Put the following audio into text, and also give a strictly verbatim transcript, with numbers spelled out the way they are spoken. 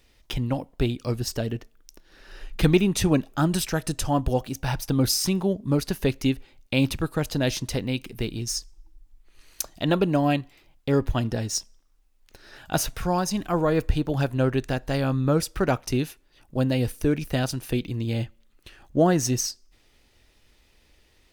cannot be overstated. Committing to an undistracted time block is perhaps the most single, most effective anti-procrastination technique there is. And number nine, aeroplane days. A surprising array of people have noted that they are most productive when they are thirty thousand feet in the air. Why is this?